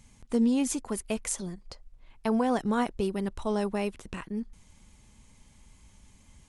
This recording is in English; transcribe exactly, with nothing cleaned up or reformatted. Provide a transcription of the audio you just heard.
The music was excellent, and well it might be when Apollo waved the baton.